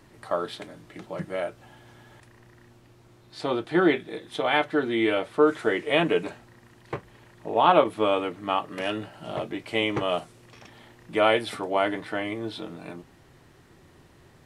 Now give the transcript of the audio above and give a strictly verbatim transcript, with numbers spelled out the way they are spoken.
Carson and people like that. So the period, so after the uh, fur trade ended, a lot of uh, the mountain men uh, became uh, guides for wagon trains and, and